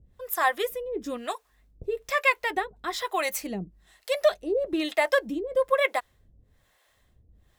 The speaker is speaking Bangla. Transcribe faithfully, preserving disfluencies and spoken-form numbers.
সার্ভিসিংয়ের জন্য ঠিকঠাক একটা দাম আশা করেছিলাম, কিন্তু এই বিলটা তো দিনে দুপুরে